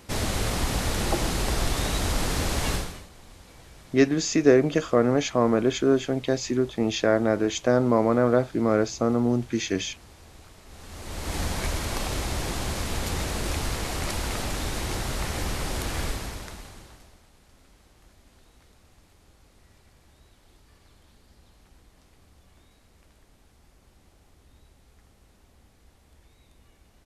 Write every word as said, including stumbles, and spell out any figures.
یه دوستی داریم که خانمش حامله شده، چون کسی رو تو این شهر نداشتن مامانم رفت بیمارستان و موند پیشش.